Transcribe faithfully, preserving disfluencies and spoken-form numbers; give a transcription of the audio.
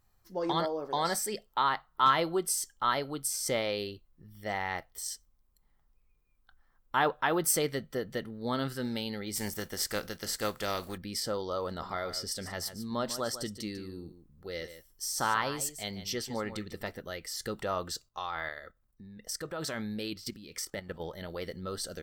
while you On, mull over this. Honestly, I I would I would say that I I would say that, that that one of the main reasons that the scope that the scope dog would be so low in the Haro system has, has much less to do with size, size and, and just more to do with the fact that like scope dogs are scope dogs are made to be expendable in a way that most other